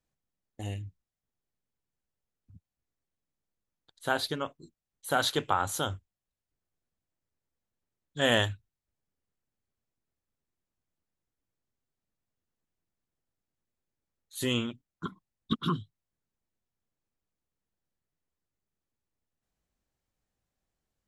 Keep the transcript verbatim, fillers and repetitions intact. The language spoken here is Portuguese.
É. Você acha que não... Você acha que passa? É. Sim.